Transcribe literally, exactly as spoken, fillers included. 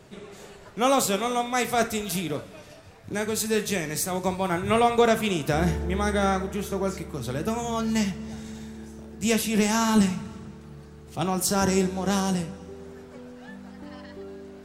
Non lo so, non l'ho mai fatto in giro. Una cosa del genere, stavo componendo. Non l'ho ancora finita, eh. Mi manca giusto qualche cosa. Le donne, dieci reale, fanno alzare il morale.